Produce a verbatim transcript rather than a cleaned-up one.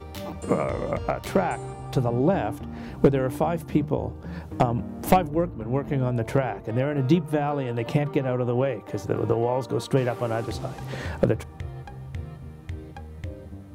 uh, a track to the left where there are five people, um, five workmen working on the track, and they're in a deep valley and they can't get out of the way because the, the walls go straight up on either side of the track.